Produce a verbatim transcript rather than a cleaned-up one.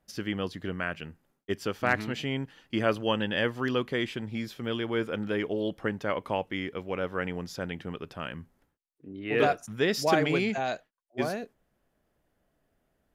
civ emails you could imagine. It's a fax mm-hmm. machine. He has one in every location he's familiar with, and they all print out a copy of whatever anyone's sending to him at the time. Yeah, well, this to me that... what? Is...